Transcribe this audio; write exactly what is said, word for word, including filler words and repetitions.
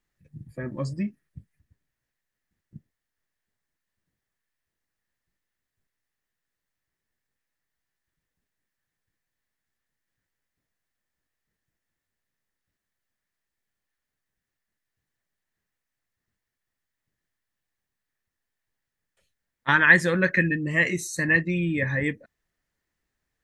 فاهم قصدي؟ انا عايز اقول لك ان النهائي السنه دي هيبقى